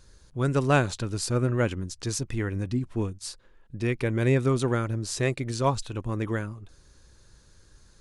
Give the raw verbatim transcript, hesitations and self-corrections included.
When the last of the Southern regiments disappeared in the deep woods, Dick and many of those around him sank exhausted upon the ground.